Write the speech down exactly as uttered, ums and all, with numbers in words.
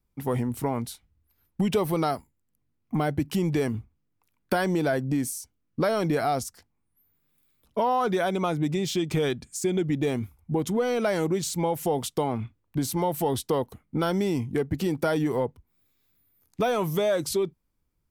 for him front. Which of una, my pikin them, time me like this? Lion they ask. All the animals begin shake head, say no be them. But when lion reach small fox turn, the small fox talk, na me, your pikin tie you up. Lion vex, so